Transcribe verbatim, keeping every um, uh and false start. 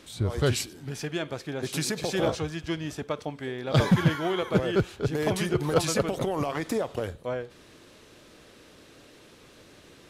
C'est ouais, fraîche. Tu... Mais c'est bien parce qu'il a, tu sais tu sais, il a choisi Johnny, il s'est pas trompé. Il a pas pris les gros, il a pas ouais. dit. J'ai pas envie tu, de mais tu sais pourquoi on l'a arrêté après. Ouais.